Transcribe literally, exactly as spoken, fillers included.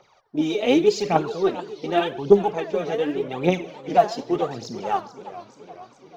미 에이비씨 방송은 이날 무동부 발표자를 인용해 이같이 보도했습니다.